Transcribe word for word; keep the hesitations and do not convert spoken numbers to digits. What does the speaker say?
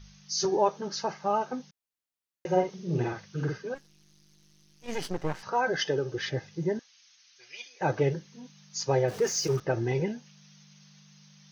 Zuordnungsverfahren in Märkten geführt, die sich mit der Fragestellung beschäftigen, wie die Agenten zweier disjunkter Mengen